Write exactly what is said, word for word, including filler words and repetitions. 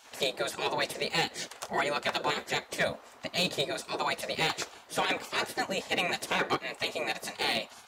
key goes all the way to the edge. Or you look at the blackjack two. The A key goes all the way to the edge. So I'm constantly hitting the tab button thinking that it's an A,